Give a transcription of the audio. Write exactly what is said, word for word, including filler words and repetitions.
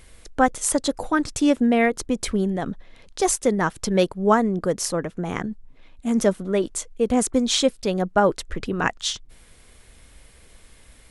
but such a quantity of merit between them, just enough to make one good sort of man, and of late it has been shifting about pretty much.